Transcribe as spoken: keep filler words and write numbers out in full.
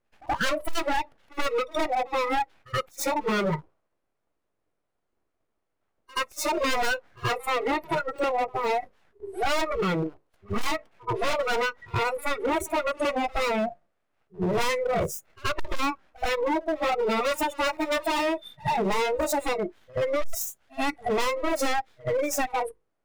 हमसे बात का मतलब होता है अक्षर माला। अक्षर माला अल्फाबेट का मतलब होता है वर्णमाला। वर्णमाला अल्फाबेट का मतलब होता है लैंग्वेज। अब बताओ पढ़ने को वर्णमाला से स्टार्ट करना चाहिए लैंग्वेज से। इंग्लिश एक लैंग्वेज है, इंग्लिश